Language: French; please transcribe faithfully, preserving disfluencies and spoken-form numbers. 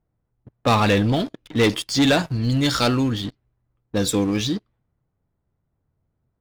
Parallèlement, il a étudié la minéralogie, la zoologie,